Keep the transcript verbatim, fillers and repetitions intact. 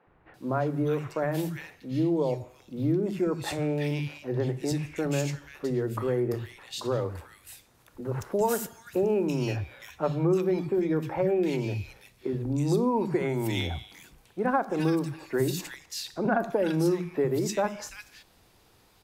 My dear friend, you will use your pain as an instrument for your greatest growth. The fourth ing of moving through your pain is moving. You don't have to move streets. I'm not saying move cities. That's